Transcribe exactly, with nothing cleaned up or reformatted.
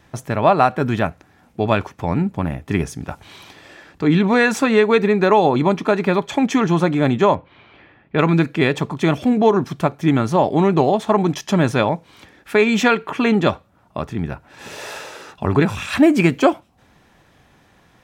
카스테라와 라떼 두 잔 모바일 쿠폰 보내드리겠습니다. 또 일부에서 예고해드린 대로 이번 주까지 계속 청취율 조사 기간이죠. 여러분들께 적극적인 홍보를 부탁드리면서 오늘도 서른 분 추첨해서요. 페이셜 클렌저 드립니다. 얼굴이 환해지겠죠?